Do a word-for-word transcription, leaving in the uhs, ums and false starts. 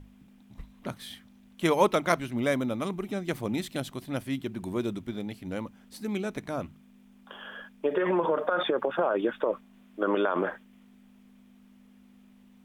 Εντάξει. Και όταν κάποιος μιλάει με έναν άλλον, μπορεί και να διαφωνήσει και να σηκωθεί να φύγει και από την κουβέντα του πει δεν έχει νόημα. Εσείς δεν μιλάτε καν. Γιατί έχουμε χορτάσει από αυτά, γι' αυτό δεν μιλάμε.